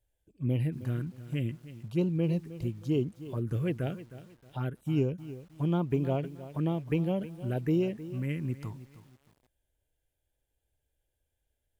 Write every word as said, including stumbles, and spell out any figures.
ᱢᱮᱲᱦᱮᱫ ᱜᱟᱱ ᱦᱮᱸ ᱜᱮᱞ ᱢᱮᱲᱦᱮᱫ ᱴᱷᱤᱠ ᱜᱮᱭᱟᱧ ᱚᱞ ᱫᱚᱦᱚᱭᱫᱟ ᱟᱨ ᱤᱭᱟᱹ ᱚᱱᱟ ᱵᱮᱸᱜᱟᱲ ᱚᱱᱟ ᱵᱮᱸᱜᱟᱲ ᱞᱟᱫᱮᱭ ᱢᱮ ᱱᱤᱛᱚᱜ᱾